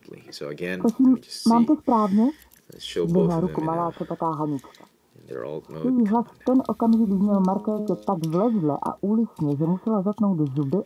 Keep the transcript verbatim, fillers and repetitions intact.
So again, let me just see. Let's show both of them now. They're all mode. Hlas v ten okamžik z něho markétě tak vlezle a úlisně, že musela zatnout zuby